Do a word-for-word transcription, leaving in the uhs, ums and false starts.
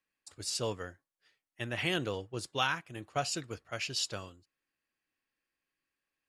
with silver, and the handle was black and encrusted with precious stones.